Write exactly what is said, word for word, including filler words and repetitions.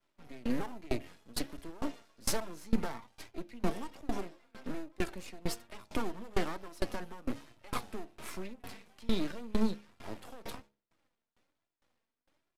des Langues. Nous écouterons Zanzibar. Et puis nous retrouvons le percussionniste Erto Moreira dans cet album Erto Free qui réunit entre autres